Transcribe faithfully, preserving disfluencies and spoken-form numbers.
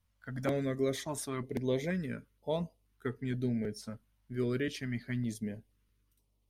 Когда он оглашал свое предложение, он, как мне думается, вел речь о механизме.